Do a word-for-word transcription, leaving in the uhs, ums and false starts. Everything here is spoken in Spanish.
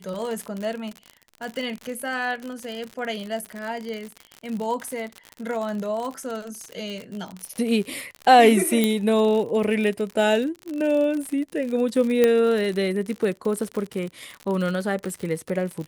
todo, esconderme, a tener que estar, no sé, por ahí en las calles, en boxer, robando oxos, eh, no. Sí, ay, sí, no, horrible total. No, sí, tengo mucho miedo de, de ese tipo de cosas porque uno no sabe pues qué le espera al futuro.